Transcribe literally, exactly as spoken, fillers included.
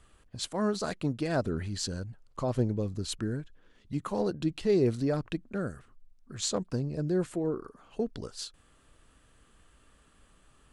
"As far as I can gather," he said, coughing above the spirit, "you call it decay of the optic nerve, or something, and therefore hopeless."